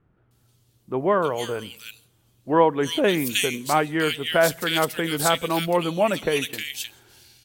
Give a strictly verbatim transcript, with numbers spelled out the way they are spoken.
the world, the world and, and worldly, worldly things. things. And my years my of years pastoring, I've seen it happen on more than one occasion. occasion.